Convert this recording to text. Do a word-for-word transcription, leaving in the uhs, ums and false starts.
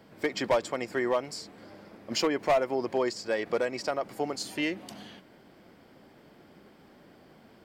Victory by twenty-three runs. I'm sure you're proud of all the boys today, but any stand-up performances for you?